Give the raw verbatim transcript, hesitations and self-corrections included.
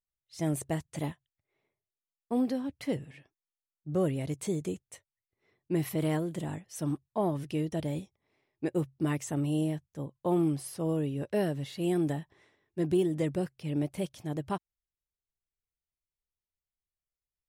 Känns bättre. Om du har tur, börjar det tidigt. Med föräldrar som avgudar dig. Med uppmärksamhet och omsorg och överseende. Med bilderböcker med tecknade papper.